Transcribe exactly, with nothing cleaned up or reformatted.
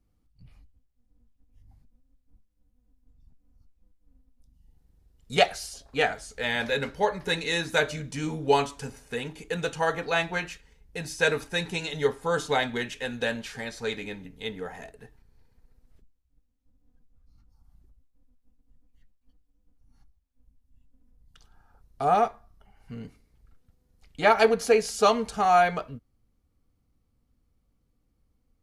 Yes, yes. And an important thing is that you do want to think in the target language instead of thinking in your first language and then translating in, in your head. Uh, hmm. Yeah, I would say sometime